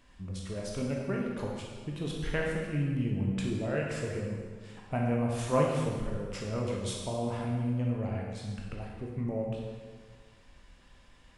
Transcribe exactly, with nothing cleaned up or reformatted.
He was dressed in a greatcoat, which was perfectly new and too large for him, and in a frightful pair of trousers, all hanging in rags and black with mud.